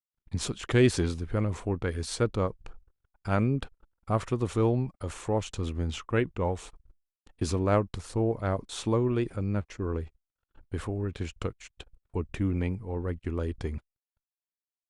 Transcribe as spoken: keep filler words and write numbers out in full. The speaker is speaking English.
In such cases, the pianoforte is set up and, after the film of frost has been scraped off, is allowed to thaw out slowly and naturally before it is touched for tuning or regulating.